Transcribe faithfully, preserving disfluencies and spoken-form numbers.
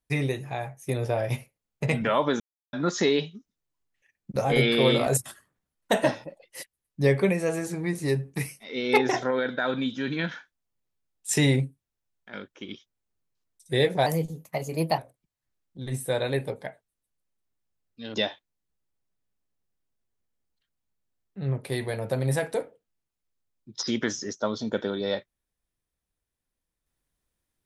Dile ya, si no sabe. No, pues no sé. Dale, ¿cómo lo Eh, vas? Ya con esas es suficiente. es Robert Downey junior Sí, Ok. sí, fácil. Facilita. Listo, ahora le toca. Ya. Ok, bueno, ¿también es actor? Sí, pues estamos en categoría de...